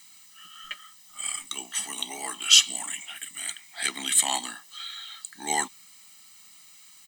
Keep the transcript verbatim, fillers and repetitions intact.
uh, go before the Lord this morning. Amen. Heavenly Father, Lord,